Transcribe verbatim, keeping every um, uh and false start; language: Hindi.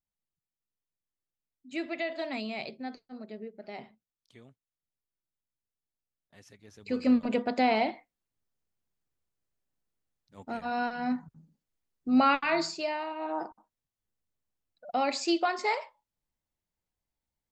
जुपिटर तो नहीं है, इतना तो मुझे भी पता है। क्यों? ऐसे कैसे बोल क्योंकि रहे हो? मुझे पता है। ओके। आ, मार्स या, और सी कौन सा है?